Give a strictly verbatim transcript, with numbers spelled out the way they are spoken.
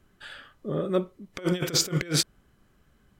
No pewnie też ten pierwszy